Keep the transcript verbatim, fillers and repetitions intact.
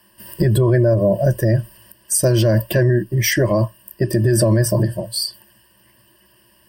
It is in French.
Et dorénavant à terre, Saja, Camus et Shura étaient désormais sans défense.